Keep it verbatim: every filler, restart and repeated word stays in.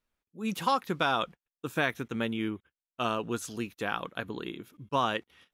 we talked about the fact that the menu uh, was leaked out, I believe, but